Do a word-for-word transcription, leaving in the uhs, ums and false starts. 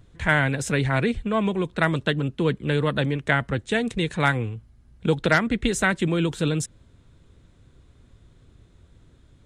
ថាអ្នកស្រី Harris នាំមកលោកត្រាំបន្តិចបន្តួចនៅរដ្ឋដែលមានការប្រជែងគ្នាខ្លាំងលោកត្រាំពិភាក្សាជាមួយលោក Zelensky